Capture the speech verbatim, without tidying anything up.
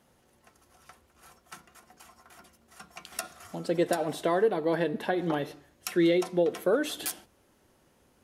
Once I get that one started, I'll go ahead and tighten my three eighths bolt first.